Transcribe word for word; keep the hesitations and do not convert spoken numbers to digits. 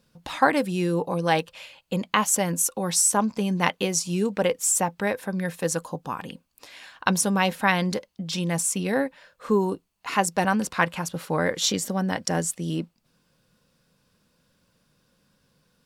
part of you, or like an essence or something that is you, but it's separate from your physical body. Um, so my friend Gina Sear, who has been on this podcast before, she's the one that does the